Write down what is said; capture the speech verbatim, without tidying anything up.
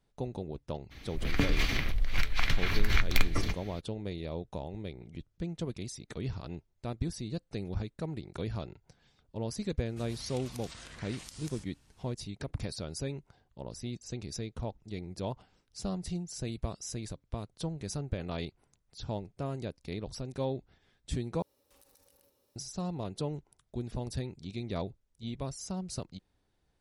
公共活動做準備。普京喺電視講話中未有講明閱兵將會幾時舉行，但表示一定會喺今年舉行。俄羅斯嘅病例數目喺呢個月開始急劇上升。俄羅斯星期四確認咗三千四百四十八宗嘅新病例，創單日紀錄新高。全國三萬宗，官方稱已經有二百三十二